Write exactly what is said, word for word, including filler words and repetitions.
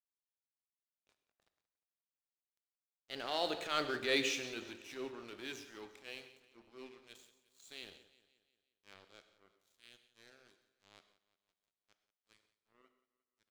And all the congregation of the children of Israel came to the wilderness of Sin. Now that word sin there is not